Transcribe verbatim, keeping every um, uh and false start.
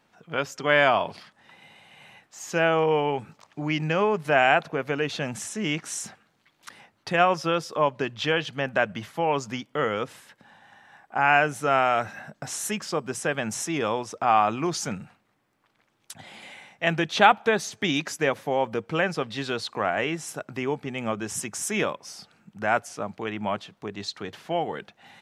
verse twelve. So we know that Revelation six tells us of the judgment that befalls the earth as uh, six of the seven seals are loosened. And the chapter speaks, therefore, of the plans of Jesus Christ, the opening of the six seals. That's um, pretty much pretty straightforward.